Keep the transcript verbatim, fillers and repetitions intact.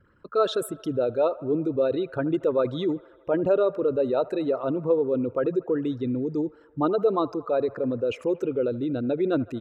ಅವಕಾಶ ಸಿಕ್ಕಿದಾಗ ಒಂದು ಬಾರಿ ಖಂಡಿತವಾಗಿಯೂ ಪಂಢರಾಪುರದ ಯಾತ್ರೆಯ ಅನುಭವವನ್ನು ಪಡೆದುಕೊಳ್ಳಿ ಎನ್ನುವುದು ಮನದ ಮಾತು ಕಾರ್ಯಕ್ರಮದ ಶ್ರೋತೃಗಳಲ್ಲಿ ನನ್ನ ವಿನಂತಿ.